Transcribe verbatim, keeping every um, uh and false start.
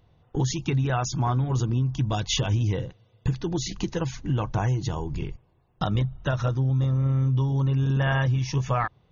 उसी के लिए आसमानों और जमीन की बादशाही है, फिर तुम उसी की तरफ लौटाए जाओगे। अमित्तखज़ू मिन दूनिल्लाहि शुफ़ा,